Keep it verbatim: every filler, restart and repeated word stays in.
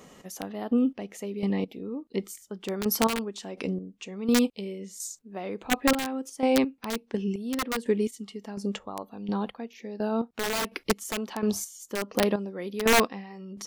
besser werden by Xavier Naidoo. It's a German song which, like, in Germany is very popular, I would say. I believe it was released in two thousand twelve. I'm not quite sure though. But like, it's sometimes still played on the radio, and